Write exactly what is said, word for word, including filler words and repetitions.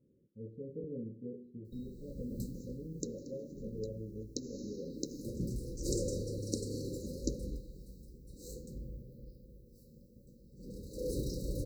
Recentemente si è sviluppata massicciamente la pratica dell'agricoltura biologica.